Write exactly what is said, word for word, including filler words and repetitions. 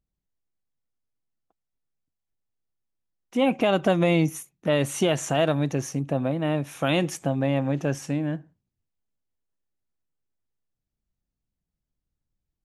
Tinha aquela também, é, C S I era muito assim também, né? Friends também é muito assim, né?